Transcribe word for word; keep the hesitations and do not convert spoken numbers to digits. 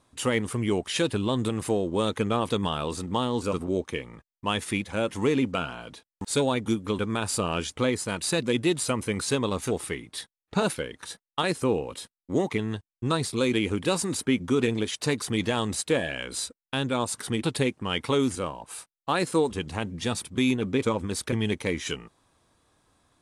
Train from Yorkshire to London for work, and after miles and miles of walking, my feet hurt really bad. So I googled a massage place that said they did something similar for feet. Perfect, I thought. Walk in, nice lady who doesn't speak good English takes me downstairs and asks me to take my clothes off. I thought it had just been a bit of miscommunication.